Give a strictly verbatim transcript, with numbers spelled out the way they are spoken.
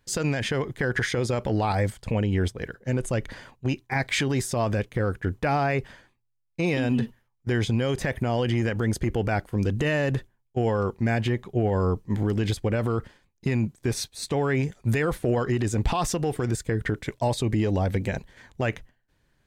Suddenly that show character shows up alive twenty years later. And it's like, we actually saw that character die. And mm-hmm. there's no technology that brings people back from the dead or magic or religious whatever in this story. Therefore, it is impossible for this character to also be alive again. Like,